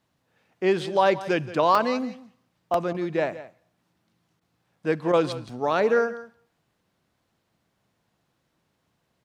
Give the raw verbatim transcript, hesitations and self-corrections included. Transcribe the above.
is like the dawning of a new day that grows brighter